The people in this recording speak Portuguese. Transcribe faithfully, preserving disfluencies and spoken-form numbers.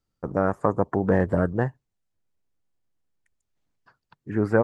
Na fase da puberdade, né? José